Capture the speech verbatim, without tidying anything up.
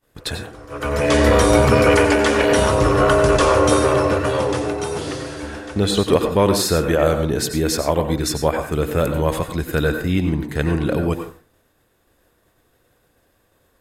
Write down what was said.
Muchas نشرة أخبار السابعة من إس بي إس عربي لصباح الثلاثاء الموافق للثلاثين من كانون الأول